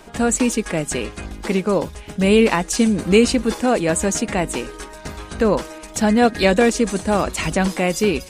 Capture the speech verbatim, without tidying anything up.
시부터 세 시까지, 그리고 매일 아침 네 시부터 여섯 시까지, 또 저녁 여덟 시부터 자정까지